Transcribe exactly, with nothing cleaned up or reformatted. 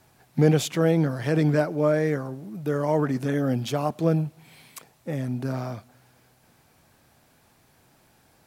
ministering or heading that way, or they're already there in Joplin. And uh,